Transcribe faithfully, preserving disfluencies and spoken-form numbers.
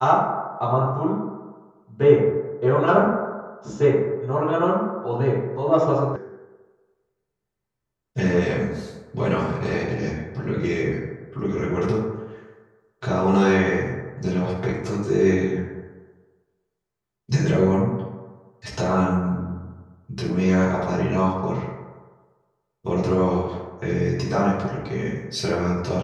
A. Amantul, B. Eonar, C. Norganon o D. Todas las anteriores. Eh, bueno, eh, por, lo que, por lo que recuerdo, cada uno de, de los aspectos de, de dragón estaban, entre comillas, apadrinados por, por otros eh, titanes, por lo que serán todas